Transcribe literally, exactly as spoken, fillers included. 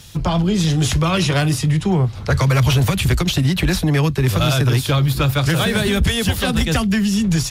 Pare-brise, je me suis barré, j'ai rien laissé du tout. D'accord, bah la prochaine fois, tu fais comme je t'ai dit, tu laisses le numéro de téléphone ah, de Cédric. Sûr, amuse-toi à faire ça. Ah, il, va, il va payer pour faire des cartes de visite de